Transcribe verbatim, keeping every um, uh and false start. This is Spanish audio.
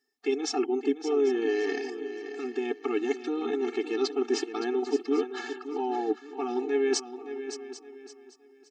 ¿Tienes algún tipo de, de proyecto en el que quieras participar en un futuro? ¿O para dónde ves?